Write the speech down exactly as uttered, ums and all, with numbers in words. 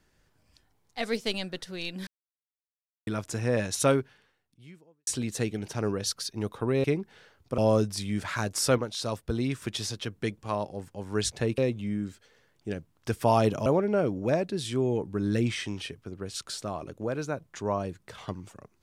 Everything in between. We love to hear. So you've obviously taken a ton of risks in your career, but odds you've had so much self-belief, which is such a big part of, of risk-taking. You've, you know, defied. I want to know, where does your relationship with risk start? Like, where does that drive come from?